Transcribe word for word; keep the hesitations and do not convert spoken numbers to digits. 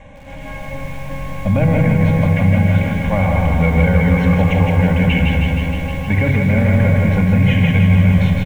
Americans are tremendously proud of their various cultural heritages, because America is a nation in